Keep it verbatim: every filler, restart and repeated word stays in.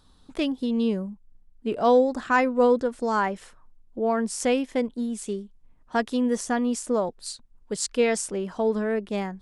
One thing he knew, the old high road of life, worn safe and easy, hugging the sunny slopes, would scarcely hold her again.